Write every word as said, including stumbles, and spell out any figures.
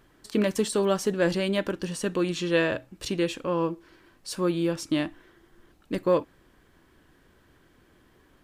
S tím nechceš souhlasit veřejně, protože se bojíš, že přijdeš o svoji jasně jako